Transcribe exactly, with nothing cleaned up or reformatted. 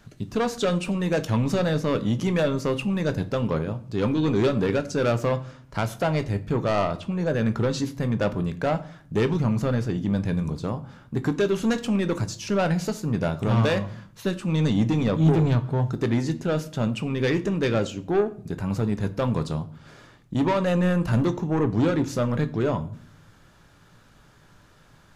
이 트러스 전 총리가 경선에서 이기면서 총리가 됐던 거예요. 이제 영국은 의원 내각제라서 다수당의 대표가 총리가 되는 그런 시스템이다 보니까 내부 경선에서 이기면 되는 거죠. 근데 그때도 수넥 총리도 같이 출마를 했었습니다. 그런데 아. 수넥 총리는 이 등이었고, 이 등이었고 그때 리즈 트러스 전 총리가 일 등 돼가지고 이제 당선이 됐던 거죠. 이번에는 단독 후보로 무혈 입성을 했고요.